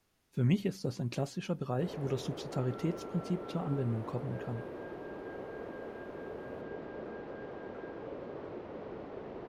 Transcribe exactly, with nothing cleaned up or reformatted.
Für mich ist das ein klassischer Bereich, wo das Subsidiaritätsprinzip zur Anwendung kommen kann.